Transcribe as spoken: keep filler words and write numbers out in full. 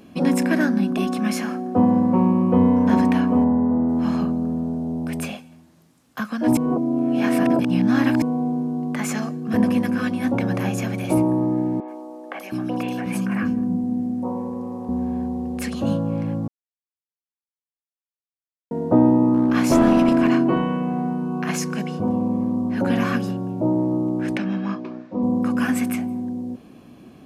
みんな力を抜いていきましょう。まぶた、頬、口、顎の優しく乳の荒く、多少間抜けな顔になっても大丈夫です。誰も見ていませんから。次に足の指から足首、ふくらはぎ、太もも、股関節、